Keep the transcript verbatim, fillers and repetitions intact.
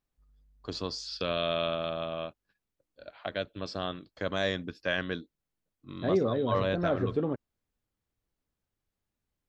قصص، آه، حاجات مثلا كماين بتتعمل، مثلا ايوه ايوه، عشان مرة كده انا يتعملوا. شفت له